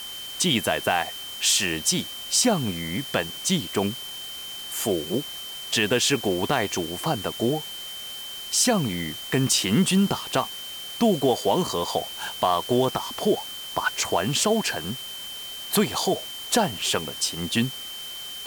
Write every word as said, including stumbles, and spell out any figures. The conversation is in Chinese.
记载在《史记·项羽本纪》中。釜指的是古代煮饭的锅。项羽跟秦军打仗，渡过黄河后，把锅打破，把船烧沉，最后战胜了秦军。